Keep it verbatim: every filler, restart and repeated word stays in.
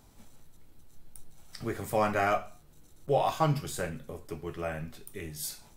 we can find out what one hundred percent of the woodland is.